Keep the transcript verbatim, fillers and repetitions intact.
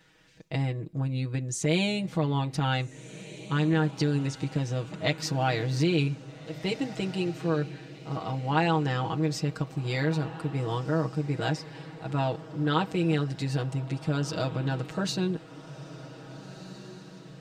And when you've been saying for a long time, I'm not doing this because of X, Y, or Z, if they've been thinking for a, a while now, I'm going to say a couple of years, or it could be longer, or it could be less, about not being able to do something because of another person,